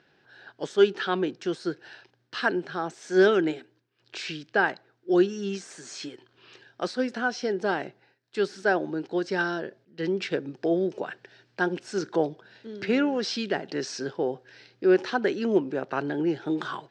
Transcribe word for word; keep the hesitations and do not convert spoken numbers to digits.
哦，所以他们就是判他十二年，取代唯一死刑。啊，所以他现在就是在我们国家人权博物馆当志工。佩洛西来的时候，因为他的英文表达能力很好，